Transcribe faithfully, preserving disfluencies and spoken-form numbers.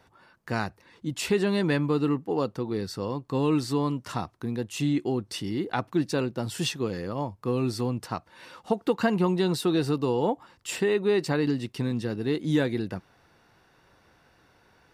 갓. 이 최정의 멤버들을 뽑았다고 해서 Girls on Top, 그러니까 지 오 티, 앞글자를 딴 수식어예요. Girls on Top. 혹독한 경쟁 속에서도 최고의 자리를 지키는 자들의 이야기를 담